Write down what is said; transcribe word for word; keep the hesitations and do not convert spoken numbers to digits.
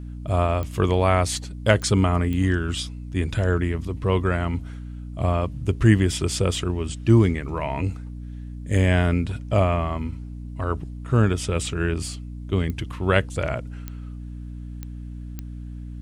uh, for the last X amount of years, the entirety of the program, uh, the previous assessor was doing it wrong, and um, our current assessor is going to correct that.